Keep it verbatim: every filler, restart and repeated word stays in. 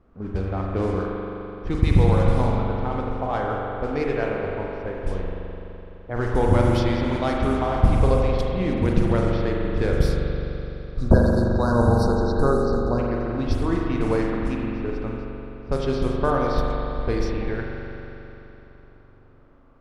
We've been knocked over. Two people were at home at the time of the fire, but made it out of the home safely. Every cold weather season, we like to remind people of these few winter weather safety tips. Keep anything flammable such as curtains and blankets at least three feet away from heating systems, such as the furnace, space heater,